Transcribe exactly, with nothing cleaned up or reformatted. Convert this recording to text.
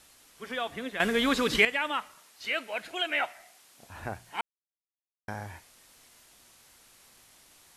不是要评选那个优秀企业家吗？结果出来没有？啊？哎。